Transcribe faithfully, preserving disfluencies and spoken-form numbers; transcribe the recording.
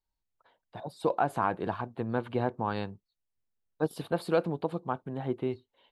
تحسه اسعد الى حد ما في جهات معينه، بس في نفس الوقت متفق معاك من ناحيه ايه،